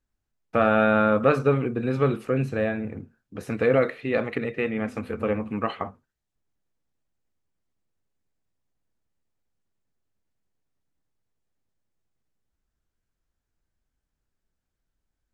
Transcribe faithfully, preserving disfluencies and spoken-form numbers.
فبس ده بالنسبة لفلورنسا يعني. بس انت ايه رأيك في اماكن ايه تاني مثلا في ايطاليا ممكن نروحها؟